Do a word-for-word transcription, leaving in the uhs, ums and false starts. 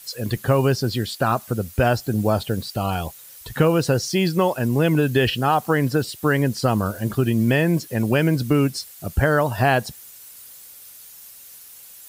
and Tecovas is your stop for the best in Western style. Tecovas has seasonal and limited edition offerings this spring and summer, including men's and women's boots, apparel, hats.